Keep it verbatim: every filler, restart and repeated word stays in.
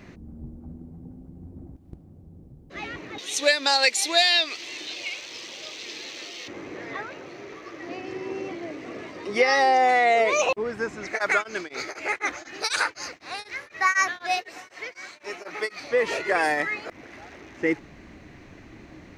Swim, Alex, swim! Yay! Who is this that's grabbed onto me? It's a big fish guy. Say